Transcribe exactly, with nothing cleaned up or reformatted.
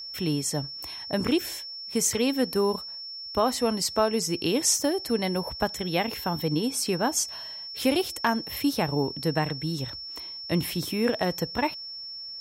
vlezen. Een brief geschreven door Paus Johannes Paulus de Eerste, toen hij nog patriarch van Venetië was, gericht aan Figaro de barbier, een figuur uit de pracht